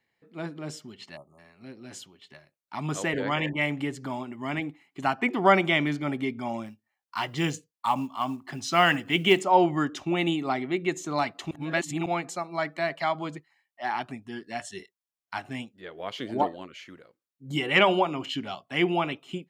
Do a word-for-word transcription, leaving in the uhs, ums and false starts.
Let, let's switch that, man. Let, let's switch that. I'm going to say okay, the running okay. game gets going. The running, because I think the running game is going to get going. I just, I'm I'm concerned if it gets over twenty, like if it gets to like twenty points, something like that, Cowboys, I think that's it. I think. Yeah, Washington wa- don't want a shootout. Yeah, they don't want no shootout. They want to keep,